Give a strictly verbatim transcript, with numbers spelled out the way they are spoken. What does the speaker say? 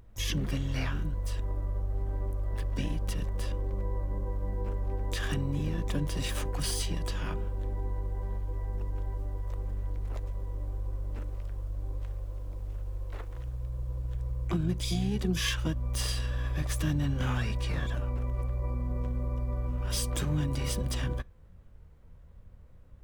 schon gelernt, gebetet, trainiert und sich fokussiert haben. Und mit jedem Schritt wächst eine Neugierde, was du in diesem Tempel